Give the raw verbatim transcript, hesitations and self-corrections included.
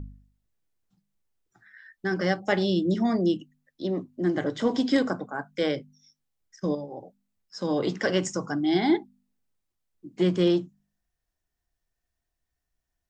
なんかやっぱり日本に、なんだろう、長期休暇とかあって、そう、そう、いっかげつとかね、出てい、